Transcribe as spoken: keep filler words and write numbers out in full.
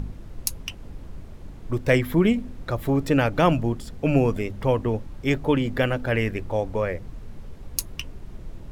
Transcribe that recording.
Rutaiburi, kabuti na gumboots umuthi tondu ikuringana Karithi Kongoe.